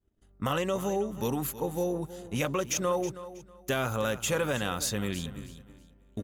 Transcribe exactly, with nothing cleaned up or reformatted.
Malinovou, borůvkovou, jablečnou, tahle červená se mi líbí.